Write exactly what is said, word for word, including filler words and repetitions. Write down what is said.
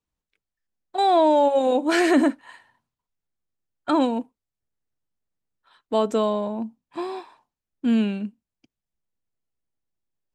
어. 어. 맞아. 음.